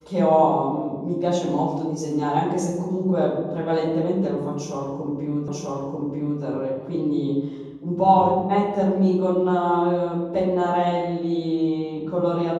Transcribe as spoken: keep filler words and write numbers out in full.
che ho, mhmm, mi piace molto disegnare, anche se comunque prevalentemente lo faccio al computer faccio al computer e quindi un po' rimettermi con pennarelli, colori